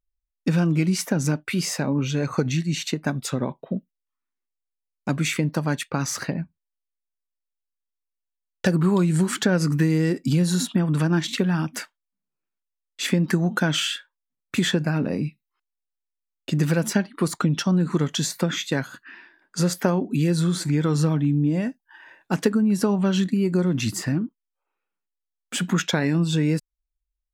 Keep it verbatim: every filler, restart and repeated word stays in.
Ewangelista zapisał, że chodziliście tam co roku, aby świętować Paschę. Tak było i wówczas, gdy Jezus miał dwanaście lat. Święty Łukasz pisze dalej. Kiedy wracali po skończonych uroczystościach, został Jezus w Jerozolimie, a tego nie zauważyli jego rodzice, przypuszczając, że jest